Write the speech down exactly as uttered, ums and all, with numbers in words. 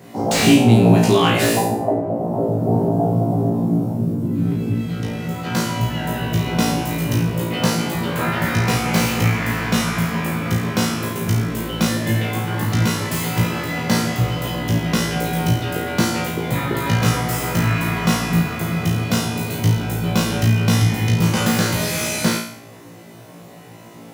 teeming with life.